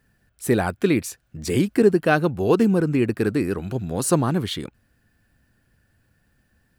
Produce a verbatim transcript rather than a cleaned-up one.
சில அத்லீட்ஸ் ஜெயிக்கிறதுக்காக போதை மருந்து எடுக்கிறது ரொம்ப மோசமான விஷயம்.